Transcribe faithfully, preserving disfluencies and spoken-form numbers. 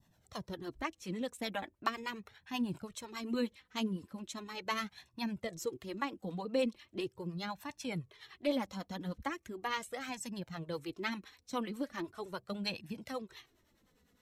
Thỏa thuận hợp tác chiến lược giai đoạn ba năm hai nghìn không trăm hai mươi đến hai nghìn không trăm hai mươi ba nhằm tận dụng thế mạnh của mỗi bên để cùng nhau phát triển. Đây là thỏa thuận hợp tác thứ ba giữa hai doanh nghiệp hàng đầu Việt Nam trong lĩnh vực hàng không và công nghệ viễn thông.